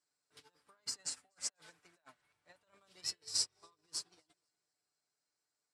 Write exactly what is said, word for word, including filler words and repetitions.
The price is four seventy lang. Ito naman, this is obviously